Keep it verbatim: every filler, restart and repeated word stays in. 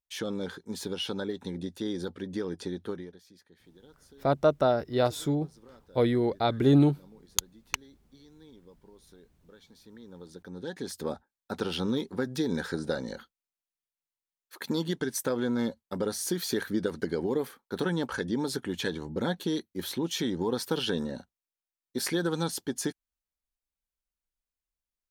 Fatata Yasu Oyu Ablinu. Семейного законодательства отражены в отдельных изданиях. В книге представлены образцы всех видов договоров, которые необходимо заключать в браке и в случае его расторжения. Исследована специфика